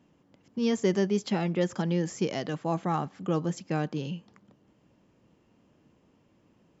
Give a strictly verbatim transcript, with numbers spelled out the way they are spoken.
fifteen years later these challenges continue to sit at the forefront of global security